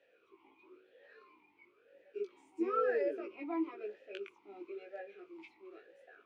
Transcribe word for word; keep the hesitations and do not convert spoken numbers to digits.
It's still... No, it's like everyone having face fog and everyone having swollen stuff.